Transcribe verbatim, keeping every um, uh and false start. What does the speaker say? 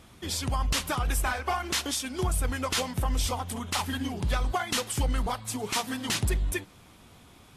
She want put all the style on. She knows me no come from short wood. Having you, girl, wind up, show me what you have in you. Tick tick.